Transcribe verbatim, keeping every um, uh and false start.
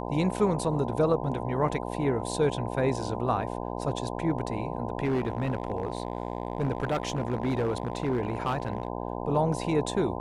The influence on the development of neurotic fear of certain phases of life, such as puberty and the period of menopause, when the production of libido is materially heightened, belongs here too,